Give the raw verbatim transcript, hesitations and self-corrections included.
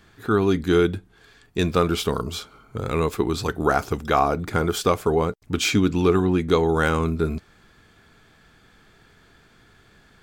particularly good in thunderstorms. I don't know if it was like Wrath of God kind of stuff or what, but she would literally go around and